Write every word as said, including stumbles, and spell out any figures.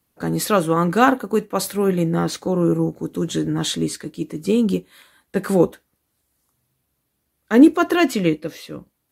Они сразу ангар какой-то построили на скорую руку, тут же нашлись какие-то деньги. Так вот, они потратили это все.